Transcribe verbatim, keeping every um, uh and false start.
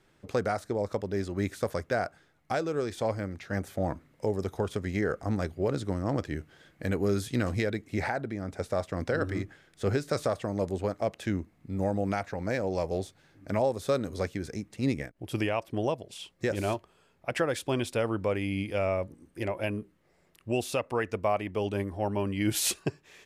play basketball a couple days a week, stuff like that. I literally saw him transform over the course of a year. I'm like, what is going on with you? And it was, you know, he had to, he had to be on testosterone therapy. Mm-hmm. So his testosterone levels went up to normal natural male levels. And all of a sudden it was like he was eighteen again. Well, to the optimal levels. Yes. You know, I try to explain this to everybody, uh, you know, and we'll separate the bodybuilding hormone use